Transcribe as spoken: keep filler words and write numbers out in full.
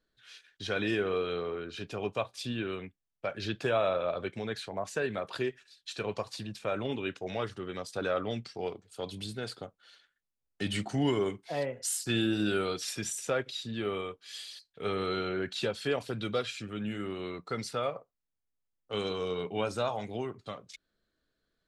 J'allais, euh, j'étais reparti, euh, bah, j'étais à- avec mon ex sur Marseille, mais après, j'étais reparti vite fait à Londres et pour moi, je devais m'installer à Londres pour, pour faire du business, quoi. Et du coup, euh, Eh, c'est euh, c'est ça qui euh, euh, qui a fait en fait de base, je suis venu euh, comme ça, euh, au hasard, en gros. Enfin,